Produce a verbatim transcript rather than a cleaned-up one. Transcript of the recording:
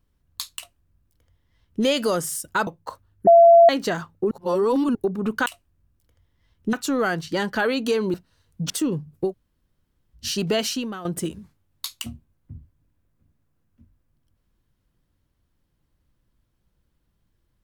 Lagos, Abok, Niger, Oromu, Obuduka, Latu Ranch, Yankari Game Reserve, two, Shibeshi Mountain.